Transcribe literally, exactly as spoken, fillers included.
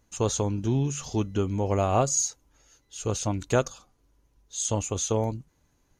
soixante-douze route de Morlaàs, soixante-quatre, cent soixante,